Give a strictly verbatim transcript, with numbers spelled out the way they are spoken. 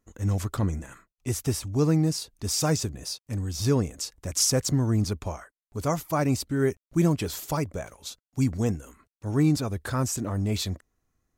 in overcoming them. It's this willingness, decisiveness, and resilience that sets Marines apart. With our fighting spirit, we don't just fight battles, we win them. Marines are the constant our nation...